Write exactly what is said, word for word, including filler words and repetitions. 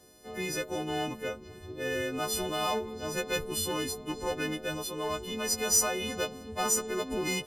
crise econômica é, nacional, as repercussões do problema internacional aqui, mas que a saída passa pela política.